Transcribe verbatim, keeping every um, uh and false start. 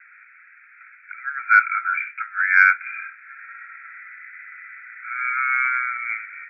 Where was that other story at? Um,